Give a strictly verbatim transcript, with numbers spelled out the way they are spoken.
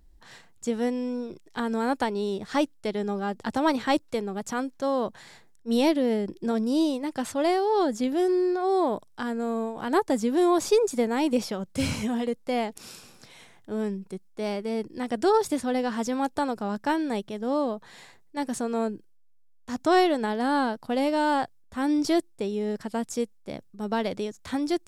自分あのあなたに入ってるのが頭に入ってるのがちゃんと見えるのに、なんかそれを自分をあのあなた自分を信じてないでしょって言われて、うんって言って、でなんかどうしてそれが始まったのか分かんないけど、なんかその例えるならこれが単樹っていう形って、まあ、バレエで言うと単樹って